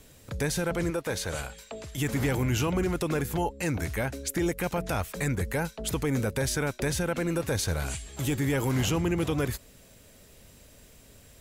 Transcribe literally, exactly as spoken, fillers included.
τετρακόσια πενήντα τέσσερα. Για τη διαγωνιζόμενη με τον αριθμό έντεκα, στείλε ΚΑΠΑΤΑΦ έντεκα στο πενήντα τέσσερα τετρακόσια πενήντα τέσσερα. Για τη διαγωνιζόμενη με τον αριθμό